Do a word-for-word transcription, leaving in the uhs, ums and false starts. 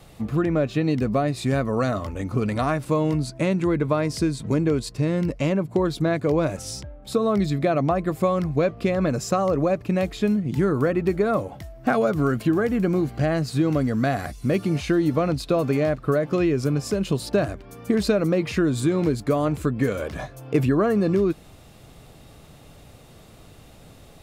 pretty much any device you have around, including iPhones, Android devices, Windows ten, and of course Mac O S. So long as you've got a microphone, webcam, and a solid web connection, you're ready to go. However, if you're ready to move past Zoom on your Mac, making sure you've uninstalled the app correctly is an essential step. Here's how to make sure Zoom is gone for good. If you're running the newest